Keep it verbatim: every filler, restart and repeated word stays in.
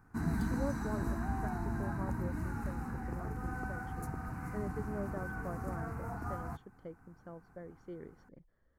She was one of the practical, hard-working saints of the nineteenth century, and it is no doubt quite right that the saints should take themselves very seriously.